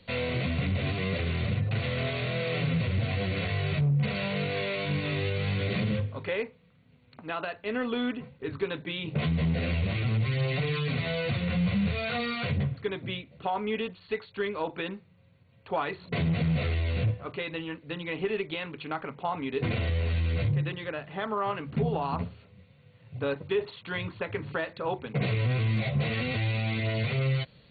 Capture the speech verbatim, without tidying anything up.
Okay? Now that interlude is going to be it's going to be palm muted, sixth string open twice. Okay, then you're then you're going to hit it again, but you're not going to palm mute it. Okay, then you're going to hammer on and pull off the fifth string, second fret to open.